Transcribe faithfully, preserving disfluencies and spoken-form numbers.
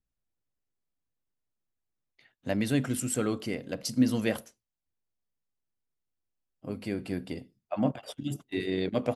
La maison avec le sous-sol, ok. La petite maison verte. Ok, ok, ok. Ah, moi, perso, c'était moi,